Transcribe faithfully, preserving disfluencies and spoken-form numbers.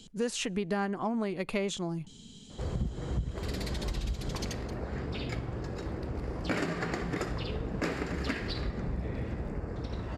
This should be done only occasionally.